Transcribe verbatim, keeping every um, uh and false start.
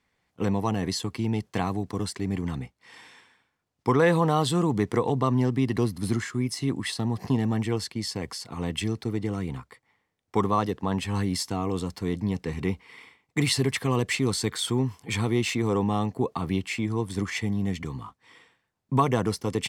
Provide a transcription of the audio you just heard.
lemované vysokými, trávou porostlými dunami. Podle jeho názoru by pro oba měl být dost vzrušující už samotný nemanželský sex, ale Jill to viděla jinak. Podvádět manžela jí stálo za to jedině tehdy, když se dočkala lepšího sexu, žhavějšího románku a většího vzrušení než doma. Bada dostatečně